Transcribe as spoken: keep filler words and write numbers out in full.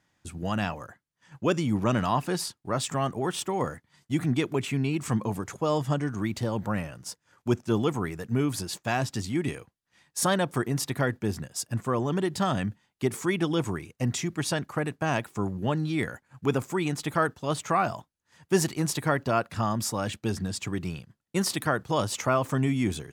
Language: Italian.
One hour. Whether you run an office, restaurant, or store, you can get what you need from over twelve hundred retail brands with delivery that moves as fast as you do. Sign up for Instacart Business, and for a limited time, get free delivery and two percent credit back for one year with a free Instacart Plus trial. Visit instacart dot com slash business to redeem. Instacart Plus trial for new users.